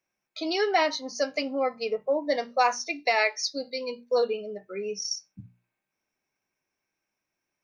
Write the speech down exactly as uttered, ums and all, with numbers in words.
Can you imagine something more beautiful than a plastic bag swooping and floating in the breeze?